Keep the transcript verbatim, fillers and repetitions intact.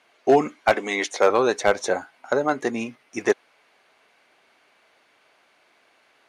Un administrador de xarxa ha de mantenir i de